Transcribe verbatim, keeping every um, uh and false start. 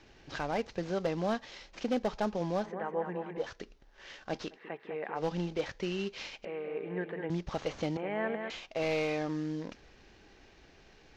travail, tu peux dire, ben moi, ce qui est important pour moi, c'est d'avoir une liberté. OK. Fait que avoir une liberté, euh, une autonomie professionnelle, euh,